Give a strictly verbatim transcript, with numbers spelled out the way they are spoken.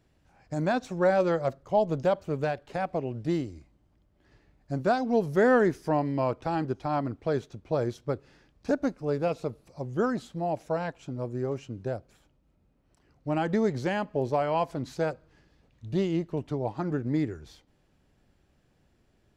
And that's rather, I've called the depth of that capital D. And that will vary from uh, time to time and place to place, but typically that's a, a very small fraction of the ocean depth. When I do examples, I often set D equal to one hundred meters.